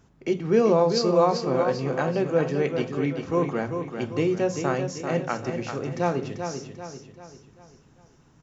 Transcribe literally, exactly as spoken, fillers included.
It will also offer a new undergraduate degree program in data science and artificial intelligence.